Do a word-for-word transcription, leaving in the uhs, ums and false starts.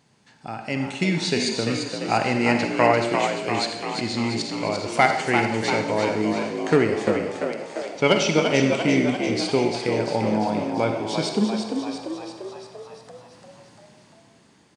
Uh, M Q system uh, in the enterprise, which is, is used by the factory and also by the courier firm. So I've actually got M Q installed here on my local system.